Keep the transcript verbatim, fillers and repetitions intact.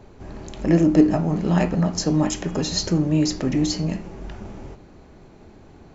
A little bit I won't like, but not so much because the Stone Me is producing it.